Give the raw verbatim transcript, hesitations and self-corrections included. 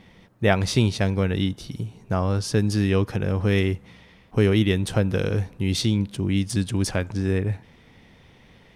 两性相关的议题，然后甚至有可能会会有一连串的女性主义自助餐之类的。